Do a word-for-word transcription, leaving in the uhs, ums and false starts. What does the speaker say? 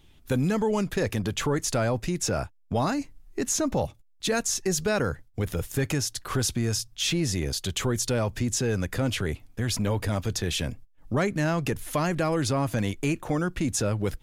The number one pick in Detroit-style pizza. Why? It's simple. Jets is better. With the thickest, crispiest, cheesiest Detroit-style pizza in the country, there's no competition. Right now, get five dollars off any eight-corner pizza with